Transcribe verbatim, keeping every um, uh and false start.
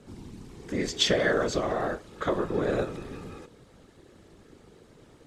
these chairs are covered with